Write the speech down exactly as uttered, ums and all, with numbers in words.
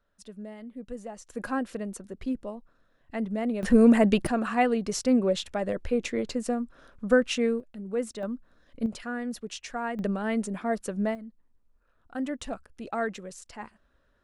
of men who possessed the confidence of the people, and many of whom had become highly distinguished by their patriotism, virtue, and wisdom in times which tried the minds and hearts of men, undertook the arduous task.